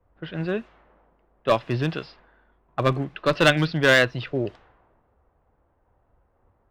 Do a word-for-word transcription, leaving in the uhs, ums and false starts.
Fischinsel? Doch, wir sind es. Aber gut, Gott sei Dank müssen wir jetzt nicht hoch.